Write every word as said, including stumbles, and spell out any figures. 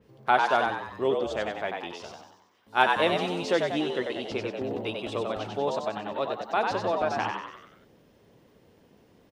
Hashtag road to seventy-five K sub. At M G Wizard Gil thirty-eight zero two, thank you so much po sa panonood at pagsuporta sa akin.